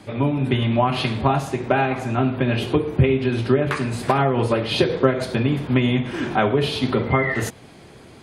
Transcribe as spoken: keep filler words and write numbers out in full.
A moonbeam washing plastic bags and unfinished book pages drift in spirals like shipwrecks beneath me. I wish you could part the